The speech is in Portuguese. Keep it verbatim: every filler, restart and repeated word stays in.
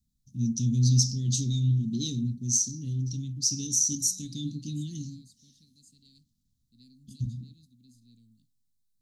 talvez um esporte jogava numa B, alguma coisa assim, daí ele também conseguia se destacar um pouquinho mais, né?